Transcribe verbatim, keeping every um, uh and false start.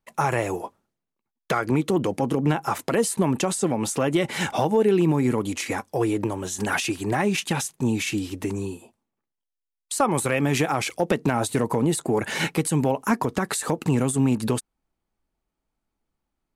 a rev. Tak mi to dopodrobna a v presnom časovom slede hovorili moji rodičia o jednom z našich najšťastnejších dní. Samozrejme, že až o pätnásť rokov neskôr, keď som bol ako tak schopný rozumieť dosť